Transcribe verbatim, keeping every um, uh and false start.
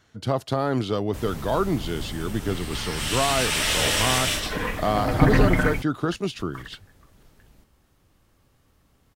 Tough times uh, with their gardens this year because it was so dry, it was so hot. Uh, how does that affect your Christmas trees?